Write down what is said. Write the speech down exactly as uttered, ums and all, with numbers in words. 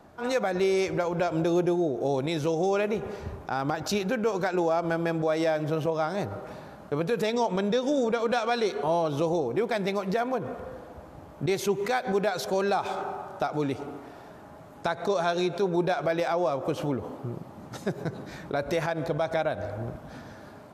Dia balik budak-budak menderu-deru. Oh ni Zuhur dah ni. Ah, makcik tu duduk kat luar main-main buayan sorang-sorang kan. Lepas tu tengok menderu budak-budak balik. Oh Zuhur. Dia bukan tengok jam pun. Dia sukat budak sekolah tak boleh. Takut hari tu budak balik awal pukul sepuluh. Latihan kebakaran.